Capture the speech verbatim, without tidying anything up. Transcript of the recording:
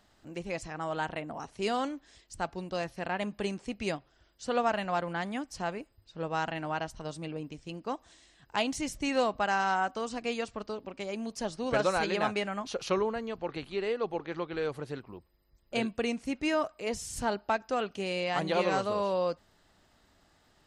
dice que se ha ganado la renovación, está a punto de cerrar. En principio, solo va a renovar un año, Xavi, solo va a renovar hasta dos mil veinticinco. Ha insistido para todos aquellos, por todo, porque hay muchas dudas, Perdona, si Elena, llevan bien o no. ¿Solo un año porque quiere él o porque es lo que le ofrece el club? En el... principio es al pacto al que han, han llegado... llegado